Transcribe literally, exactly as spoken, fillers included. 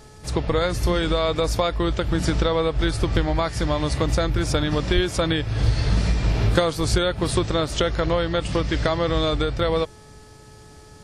Prvenstvo i da, da svakoj utakmici treba da pristupimo maksimalno skoncentrisani i motivisani. Kao što si rekao, sutra nas čeka novi meč protiv Kameruna gde treba da